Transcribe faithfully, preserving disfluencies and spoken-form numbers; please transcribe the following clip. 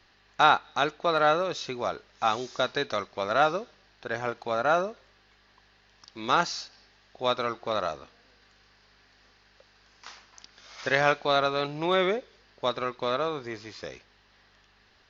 A al cuadrado es igual a un cateto al cuadrado, tres al cuadrado, más cuatro al cuadrado. tres al cuadrado es nueve, cuatro al cuadrado es dieciséis.